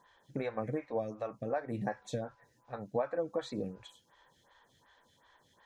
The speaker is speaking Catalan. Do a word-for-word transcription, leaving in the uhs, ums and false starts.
amb el ritual del pelegrinatge en quatre ocasions.